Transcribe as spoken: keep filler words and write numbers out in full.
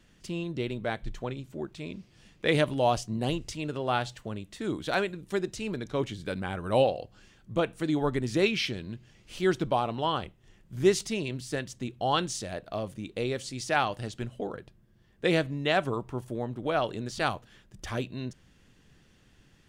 dating back to twenty fourteen. They have lost nineteen of the last twenty-two. So, I mean, for the team and the coaches, it doesn't matter at all. But for the organization, here's the bottom line. This team, since the onset of the A F C South, has been horrid. They have never performed well in the South. The Titans,